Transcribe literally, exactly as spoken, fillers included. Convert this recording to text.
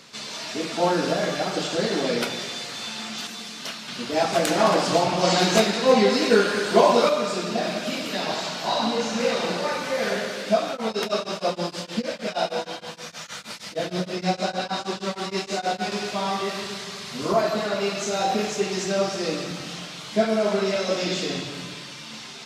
Good corner there, down the straightaway. The gap right now is one point nine seconds. Oh, your leader rolled it over, so Kevin Keith now on his tail right there. Coming with the double doubles. Good battle. Kevin looking at that now, switch over the inside. Kevin found it right there on the inside. Couldn't stick his nose in. Coming over the elevation.